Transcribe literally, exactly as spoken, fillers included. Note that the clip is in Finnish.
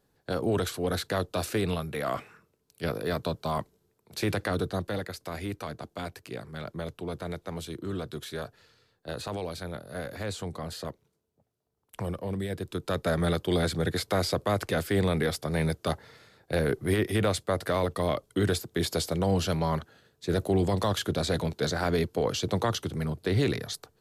uudeksi vuodeksi käyttää Finlandiaa. Ja, ja tota, siitä käytetään pelkästään hitaita pätkiä. Meille, meille tulee tänne tämmöisiä yllätyksiä. Savolaisen Hessun kanssa on, on mietitty tätä ja meillä tulee esimerkiksi tässä pätkiä Finlandiasta niin, että hidas pätkä alkaa yhdestä pisteestä nousemaan. Siitä kuluu vain kaksikymmentä sekuntia ja se hävii pois. Sitten on kaksikymmentä minuuttia hiljasta.